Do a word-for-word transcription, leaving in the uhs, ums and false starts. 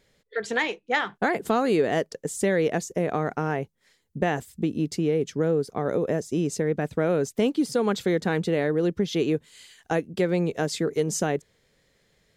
For tonight, yeah. All right, follow you at Sari, S A R I, Beth, B E T H, Rose, R O S E, Sari Beth Rose. Thank you so much for your time today. I really appreciate you uh, giving us your insight.